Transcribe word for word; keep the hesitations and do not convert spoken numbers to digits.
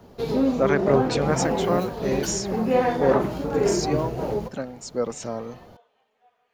La reproducción asexual es por fricción transversal.